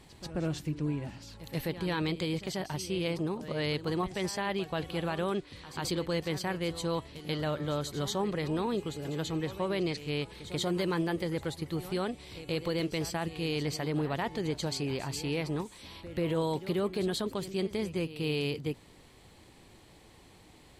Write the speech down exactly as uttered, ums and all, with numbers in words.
prostituidas. Efectivamente, y es que así es, ¿no? Eh, podemos pensar, y cualquier varón así lo puede pensar, de hecho, eh, lo, los, los hombres, ¿no? Incluso también los hombres jóvenes que, que son demandantes de prostitución, eh, pueden pensar que les sale muy barato, y de hecho así, así es, ¿no? Pero creo que no son conscientes de que... De